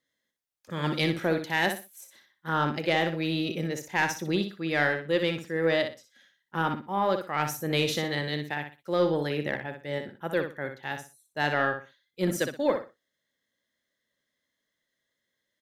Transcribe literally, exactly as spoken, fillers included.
um, in protests. Um, again, we, in this past week, we are living through it um, all across the nation. And in fact, globally, there have been other protests that are in support